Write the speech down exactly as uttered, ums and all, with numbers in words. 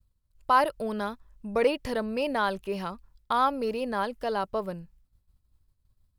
ਪਰ ਉਹਨਾਂ ਬੜੇ ਠਰੰਮੇ ਨਾਲ ਕੀਹਾ, ਆ ਮੇਰੇ ਨਾਲ ਕਲਾ-ਭਵਨ.